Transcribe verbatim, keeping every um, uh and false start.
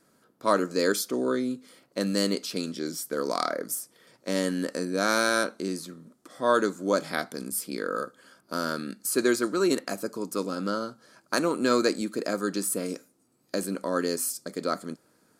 part of their story, and then it changes their lives. And that is part of what happens here. Um, so there's a really an ethical dilemma. I don't know that you could ever just say, as an artist, like a document,